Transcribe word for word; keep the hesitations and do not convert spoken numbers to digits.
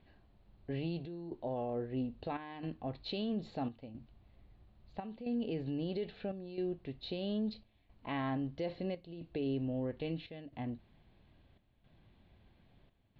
redo or replan or change something. Something is needed from you to change, and definitely pay more attention and